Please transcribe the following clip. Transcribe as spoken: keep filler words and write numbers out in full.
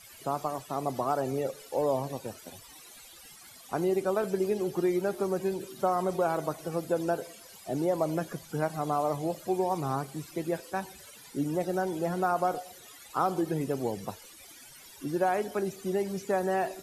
Dağıstan'da bağır emi oğlağı satıyorlar. Amerikalılar bilgin Ukrayna kömetin dağını bağır baktı hocamlar emiye manna kıttılar hanavar hoğuk buluğam hakiske diyekta İnnekenen ne hanavar an duydu hide bu olba. İsrail Palestina yüz sene